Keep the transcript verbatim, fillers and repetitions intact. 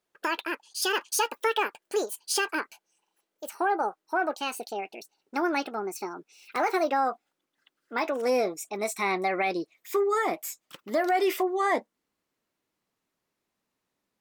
Fuck up. Shut up. Shut the fuck up. Please, shut up. It's horrible. Horrible cast of characters. No one likable in this film. I love how they go, Michael lives, and this time they're ready. For what? They're ready for what?